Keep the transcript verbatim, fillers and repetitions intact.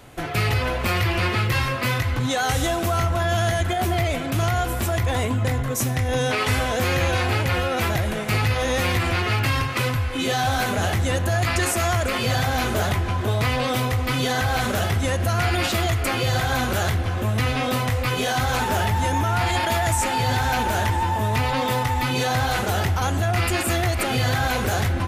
يا يوا وغني نافقين دكس يا را يتجسار يا را يا را يتانو شيت يا را يا را يما يرس يا را يا را على تزيت يا را